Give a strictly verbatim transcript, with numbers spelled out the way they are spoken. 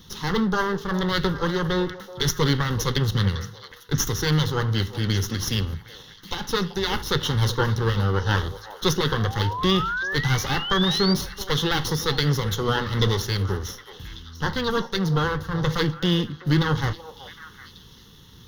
Having borrowed from the native Oreo build is the revamp settings menu. It's the same as what we've previously seen. That said, the app section has gone through an overhaul. Just like on the five T, it has app permissions, special access settings and so on under the same roof. Talking about things borrowed from the five T, we now have